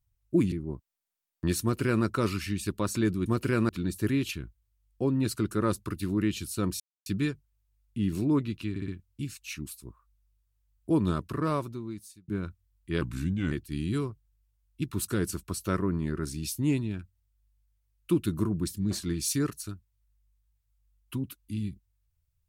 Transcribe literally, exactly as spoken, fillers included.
у его. Несмотря на кажущуюся последовательность речи, он несколько раз противоречит сам себе и в логике, и в чувствах. Он и оправдывает себя, и обвиняет ее, и пускается в посторонние разъяснения. Тут и грубость мысли и сердца, тут и